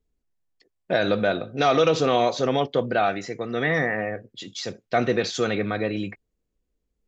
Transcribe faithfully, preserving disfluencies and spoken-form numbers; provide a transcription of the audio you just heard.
Bello, bello. No, loro sono, sono molto bravi. Secondo me eh, ci ci sono tante persone che magari li